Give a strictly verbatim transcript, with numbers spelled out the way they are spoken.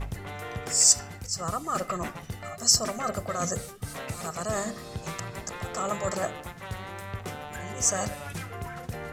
ஸ்வரமாக இருக்கணும், அபஸ்வரமாக இருக்கக்கூடாது. வர வர தாளம் போடுற. நன்றி சார்.